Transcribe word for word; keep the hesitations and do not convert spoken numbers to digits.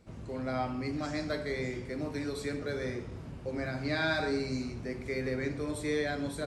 con la misma agenda que, que hemos tenido siempre de homenajear y de que el evento no sea, no sea